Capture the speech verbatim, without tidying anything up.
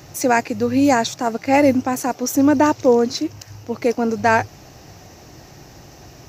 Seu aqui do riacho estava querendo passar por cima da ponte, porque quando dá